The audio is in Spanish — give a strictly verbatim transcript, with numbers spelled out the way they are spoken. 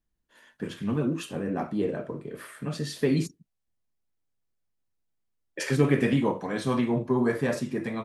Pero es que no me gusta de la piedra porque, uf, no sé, es feísimo. Es que es lo que te digo, por eso digo un P V C así que tenga